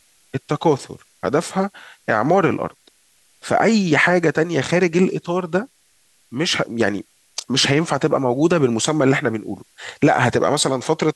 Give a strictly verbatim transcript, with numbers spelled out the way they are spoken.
التكاثر، هدفها إعمار الأرض. فأي حاجة تانية خارج الإطار ده مش ه... يعني مش هينفع تبقى موجودة بالمسمى اللي احنا بنقوله. لا، هتبقى مثلا فترة